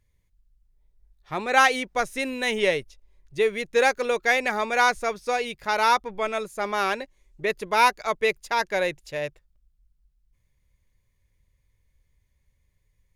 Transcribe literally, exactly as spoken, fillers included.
हमरा ई पसिन्न नहि अछि जे वितरक लोकनि हमरा सबसँ ई खराप बनल समान बेचबाक अपेक्षा करैत छथि।